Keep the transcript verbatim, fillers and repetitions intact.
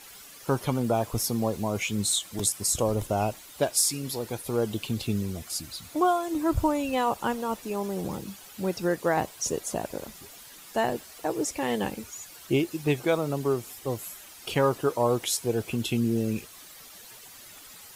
her coming back with some White Martians was the start of that. That seems like a thread to continue next season. Well, and her pointing out, I'm not the only one with regrets, et cetera. That that was kind of nice. It, they've got a number of, of character arcs that are continuing